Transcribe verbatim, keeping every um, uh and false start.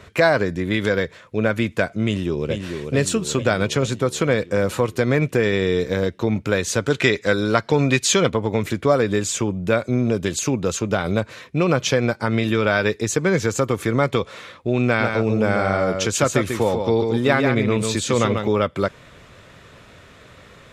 cercare di vivere una vita migliore. migliore Nel Sud Sudan migliore, c'è una situazione eh, fortemente eh, complessa, perché eh, la condizione proprio conflittuale del Sud, del Sud Sudan non accenna a migliorare, e sebbene sia stato firmato una, una, una cessate il fuoco, gli animi non si sono ancora placati.